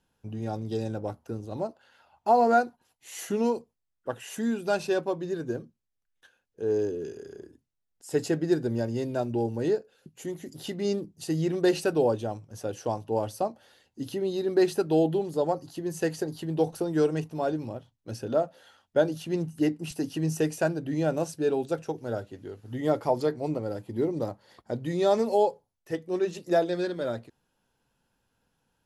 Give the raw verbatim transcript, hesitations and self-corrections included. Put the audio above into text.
Dünyanın geneline baktığın zaman. Ama ben şunu bak şu yüzden şey yapabilirdim. Ee, seçebilirdim yani yeniden doğmayı. Çünkü iki bin yirmi beşte doğacağım mesela şu an doğarsam. iki bin yirmi beşte doğduğum zaman iki bin seksen iki bin doksanı görme ihtimalim var mesela. Ben iki bin yetmişte iki bin seksende dünya nasıl bir yer olacak çok merak ediyorum. Dünya kalacak mı onu da merak ediyorum da. Yani dünyanın o teknolojik ilerlemeleri merak ediyorum.